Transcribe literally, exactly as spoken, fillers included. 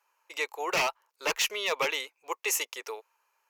ಗೆ ಕೂಡ ಲಕ್ಷ್ಮಿಯ ಬಳಿ ಬುಟ್ಟಿ ಸಿಕ್ಕಿತು.